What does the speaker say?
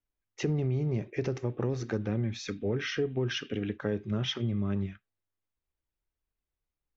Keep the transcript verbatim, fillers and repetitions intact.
Тем не менее, этот вопрос с годами все больше и больше привлекает наше внимание.